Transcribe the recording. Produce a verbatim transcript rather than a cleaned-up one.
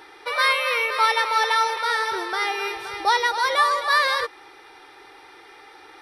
Mola mola Umar Umar, mola mola Umar.